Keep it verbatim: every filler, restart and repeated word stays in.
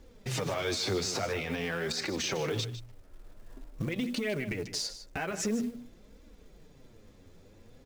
For those who are studying in the area of skill shortage. Medicare rebates. அரசின்